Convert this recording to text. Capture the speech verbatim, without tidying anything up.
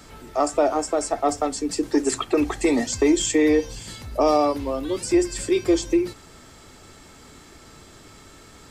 asta, asta, asta am simțit discutând cu tine, știi? Și um, nu ți este frică, știi?